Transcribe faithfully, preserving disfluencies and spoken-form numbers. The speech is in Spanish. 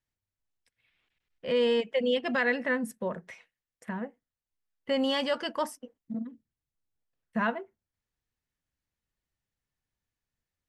Eh, tenía que pagar el transporte, ¿sabes? Tenía yo que cocinar, ¿sabes?